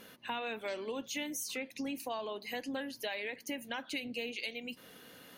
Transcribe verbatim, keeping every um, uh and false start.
However, Lutjens strictly followed Hitler's directive not to engage enemy